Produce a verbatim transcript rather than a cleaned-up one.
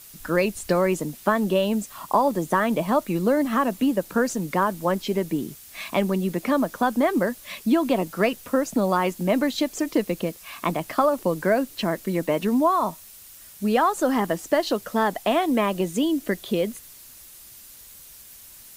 Great stories and fun games, all designed to help you learn how to be the person God wants you to be. And when you become a club member, you'll get a great personalized membership certificate and a colorful growth chart for your bedroom wall. We also have a special club and magazine for kids